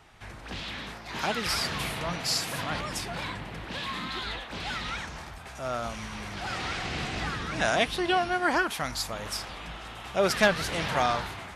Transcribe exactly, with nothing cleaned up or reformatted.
How does Trunks fight? Um, yeah, I actually don't remember how Trunks fights. That was kind of just improv.